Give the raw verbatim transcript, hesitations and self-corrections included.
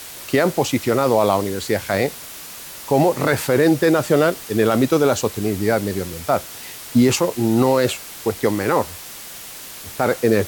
que han posicionado a la Universidad de Jaén como referente nacional en el ámbito de la sostenibilidad medioambiental. Y eso no es cuestión menor. Estar en el